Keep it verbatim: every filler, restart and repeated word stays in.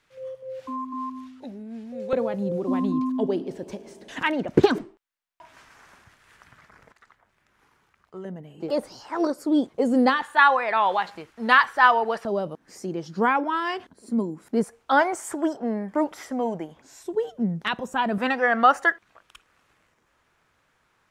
Ooh, what do I need? What do I need? Oh wait, it's a test. I need a pencil. Lemonade. It's hella sweet. It's not sour at all. Watch this. Not sour whatsoever. See this dry wine? Smooth. This unsweetened fruit smoothie. Sweetened. Apple cider vinegar and mustard.